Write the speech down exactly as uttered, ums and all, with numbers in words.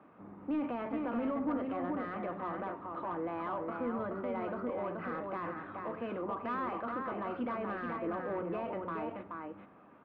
เนี่ยแกจะจะไม่ร่วมหุ้นกับแกแล้วนะเดี๋ยวขอแบบถอนแล้วก็คือเงินใดๆก็คือโอนหารกันโอเคหนูบอกได้ก็คือกำไรที่ได้มาเดี๋ยวเราโอนแยกกันไป